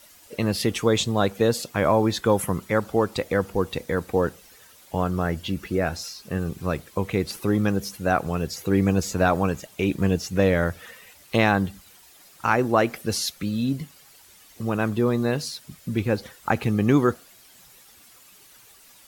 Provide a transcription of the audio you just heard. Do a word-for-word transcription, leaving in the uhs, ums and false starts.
in a situation like this, I always go from airport to airport to airport on my G P S. And like, okay, it's three minutes to that one. It's three minutes to that one. It's eight minutes there. And I like the speed when I'm doing this because I can maneuver